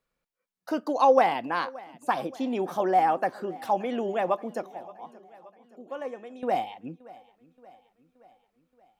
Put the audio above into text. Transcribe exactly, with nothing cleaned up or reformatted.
คือกูเอาแหวนน่ะใส่ที่นิ้วเขาแล้วแต่คือเขาไม่รู้ไงว่ากูจะขอกูก็เลยยังไม่มีแหวน